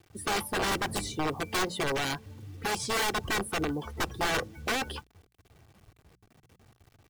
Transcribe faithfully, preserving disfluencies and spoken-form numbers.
被災スライバツ州保健省は ピーシーアール 検査の目的を大きく